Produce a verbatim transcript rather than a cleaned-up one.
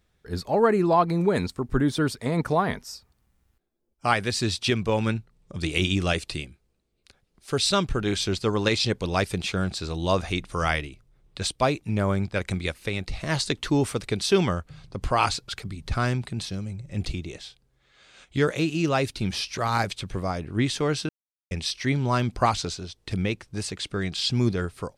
is already logging wins for producers and clients. Hi, this is Jim Bowman of the A E Life team. For some producers, the relationship with life insurance is a love-hate variety. Despite knowing that it can be a fantastic tool for the consumer, the process can be time-consuming and tedious. Your A E Life team strives to provide resources and streamlined processes to make this experience smoother for